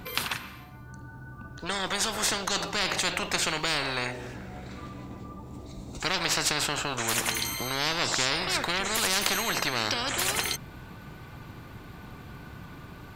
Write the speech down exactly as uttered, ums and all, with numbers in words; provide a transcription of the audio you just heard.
No, pensavo fosse un god pack, cioè tutte sono belle. Però mi sa ce ne sono solo due. Nuova, ok, Squirrel e anche l'ultima.